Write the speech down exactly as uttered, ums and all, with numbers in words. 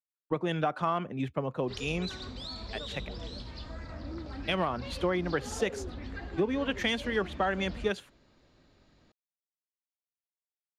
brooklinen dot com and use promo code GAMES at checkout. Imran, story number six. You'll be able to transfer your Spider-Man P S four